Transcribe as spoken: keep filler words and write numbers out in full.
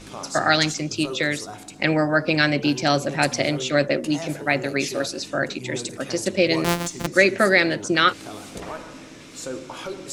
for Arlington teachers, and we're working on the details of how to ensure that we can provide the resources for our teachers to participate in a great program that's not. So I hope